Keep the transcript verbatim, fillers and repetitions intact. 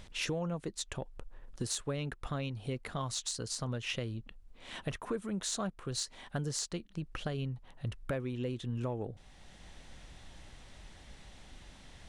Shorn of its top, the swaying pine here casts a summer shade, and quivering cypress and the stately plane and berry-laden laurel.